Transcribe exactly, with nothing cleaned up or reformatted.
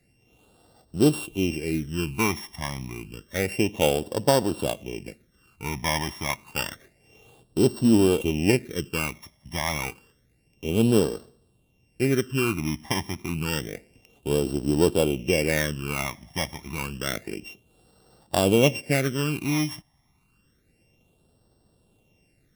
This is a reverse time movement, also called a barbershop movement, or a barbershop clock. If you were to look at that dial in a mirror, it would appear to be perfectly normal, whereas if you look at it dead on, you're out definitely going backwards. Uh, the next category is